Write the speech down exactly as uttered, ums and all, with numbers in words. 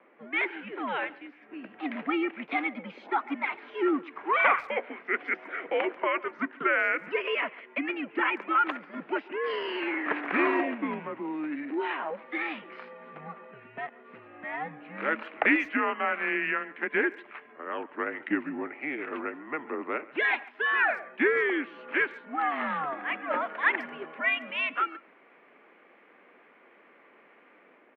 Miss you. Aren't you sweet? And the way you pretended to be stuck in that huge crack. Oh, this is all part of the plan. Yeah, yeah, yeah. And then you dive bombed into the bush. Wow, thanks. That's major money, young cadet. I'll thank everyone here. Remember that? Yes, sir! Dismiss! Wow, I grow up, I'm gonna be a praying mantis.